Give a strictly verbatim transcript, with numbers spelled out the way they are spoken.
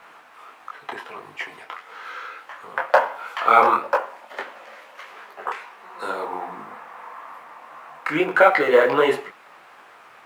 С этой стороны ничего нет. А, а, Квин Катлери одна из